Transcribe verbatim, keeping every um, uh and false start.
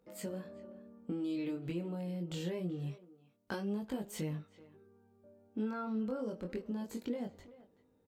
Цела. Нелюбимая Дженни. Аннотация. Нам было по пятнадцать лет.